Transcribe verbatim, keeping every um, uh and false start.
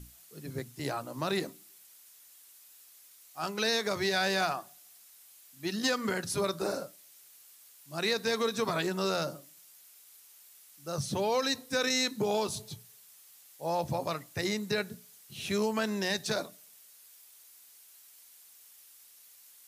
ഒരു വ്യക്തിയാണ് Mariyam. ആംഗ്ലേയ കവിയായ William Wordsworth മറിയത്തെക്കുറിച്ച് പറയുന്നത് the solitary boast of our tainted human nature.